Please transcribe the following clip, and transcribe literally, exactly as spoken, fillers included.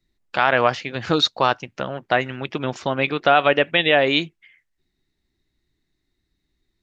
Cara, eu acho que ganhou os quatro, então tá indo muito bem. O Flamengo tá, vai depender aí.